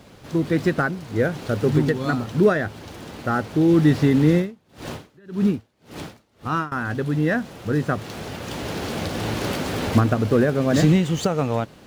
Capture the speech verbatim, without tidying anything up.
satu pecetan ya, satu pecet nama dua ya. Satu di sini ada bunyi. Ah, ada bunyi ya, berisap. Mantap betul ya kawan-kawan ya. Sini susah kawan-kawan.